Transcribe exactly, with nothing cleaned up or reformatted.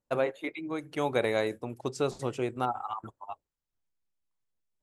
भाई चीटिंग कोई क्यों करेगा, ये तुम खुद से सोचो, इतना आम बात।